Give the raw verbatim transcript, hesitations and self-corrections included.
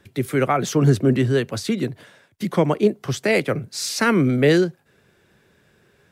de føderale sundhedsmyndigheder i Brasilien, de kommer ind på stadion sammen med